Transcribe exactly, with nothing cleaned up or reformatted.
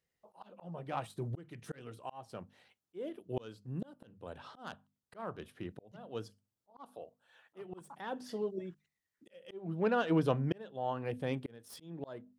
Oh my gosh, the Wicked trailer's awesome. It was nothing but hot garbage, people. That was awful. It was absolutely i it went on it was a minute long, I think, and it seemed like